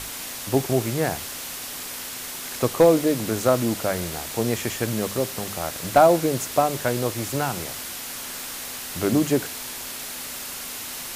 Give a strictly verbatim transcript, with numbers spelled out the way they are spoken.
Bóg mówi nie. Ktokolwiek by zabił Kaina, poniesie siedmiokrotną karę. Dał więc Pan Kainowi znamię, by ludzie,